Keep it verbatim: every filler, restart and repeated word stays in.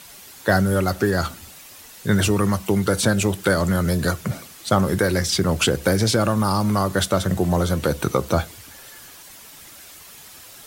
käynyt jo läpi ja, ja ne suurimmat tunteet sen suhteen on jo niin saanut itselle sinuksi. Että ei se seuraavana aamuna oikeastaan sen kummallisempi, että tota,